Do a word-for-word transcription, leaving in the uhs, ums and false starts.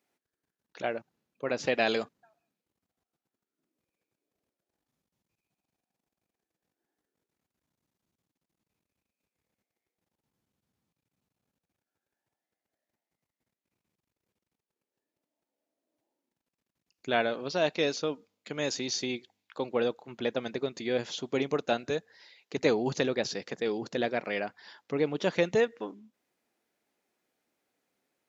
Claro, por hacer algo. Claro, vos sabés que eso que me decís, sí, concuerdo completamente contigo, es súper importante que te guste lo que haces, que te guste la carrera, porque mucha gente, po-